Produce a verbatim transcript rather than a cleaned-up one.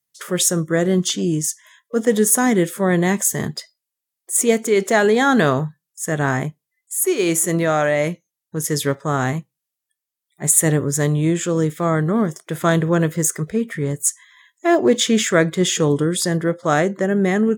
for some bread and cheese, with a decided foreign accent. "Siete Italiano?" said I. "Si, signore," was his reply. I said it was unusually far north to find one of his compatriots, at which he shrugged his shoulders and replied that a man would